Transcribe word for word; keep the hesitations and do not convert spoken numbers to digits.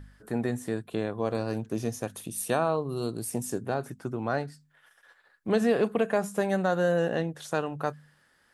a tendência que é agora a inteligência artificial, a a ciência de dados e tudo mais. Mas eu, eu, por acaso tenho andado a, a interessar um bocado